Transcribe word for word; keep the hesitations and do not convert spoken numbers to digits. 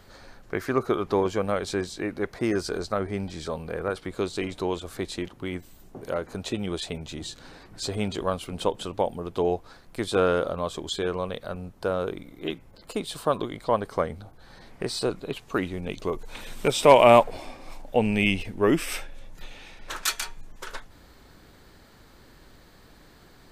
But if you look at the doors, you'll notice it appears that there's no hinges on there. That's because these doors are fitted with uh, continuous hinges. It's a hinge that runs from top to the bottom of the door, gives a, a nice little seal on it, and uh, it keeps the front looking kind of clean. It's a, it's a pretty unique look. Let's start out on the roof.